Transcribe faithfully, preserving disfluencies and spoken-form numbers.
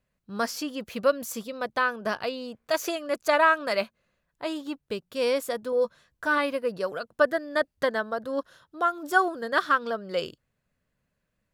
ꯃꯁꯤꯒꯤ ꯐꯤꯚꯝꯁꯤꯒꯤ ꯃꯇꯥꯡꯗ ꯑꯩ ꯇꯁꯦꯡꯅ ꯆꯔꯥꯡꯅꯔꯦ꯫ ꯑꯩꯒꯤ ꯄꯦꯀꯦꯖ ꯑꯗꯨ ꯀꯥꯏꯔꯒ ꯌꯧꯔꯛꯄꯗ ꯅꯠꯇꯅ ꯃꯗꯨ ꯃꯥꯡꯖꯧꯅꯅ ꯍꯥꯡꯂꯝꯂꯦ꯫